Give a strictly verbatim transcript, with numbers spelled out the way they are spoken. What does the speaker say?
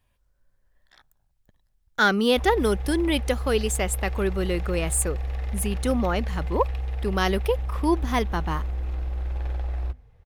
আমি এটা নতুন নৃত্য শৈলী চেষ্টা কৰিবলৈ গৈ আছোঁ যিটো মই ভাবো তোমালোকে খুব ভাল পাবা।